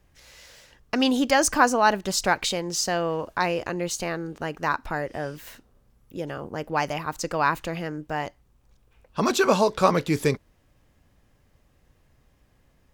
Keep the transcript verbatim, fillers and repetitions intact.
I mean, he does cause a lot of destruction, so I understand, like, that part of, you know, like, why they have to go after him, but... How much of a Hulk comic do you think